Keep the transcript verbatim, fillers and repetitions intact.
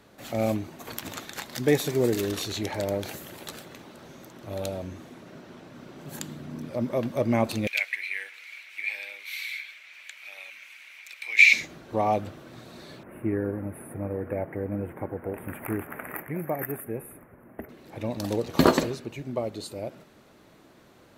Um, basically what it is, is you have um, a, a, a mounting adapter here. You have um, the push rod here, and it's another adapter, and then there's a couple bolts and screws. You can buy just this. I don't remember what the cost is, but you can buy just that.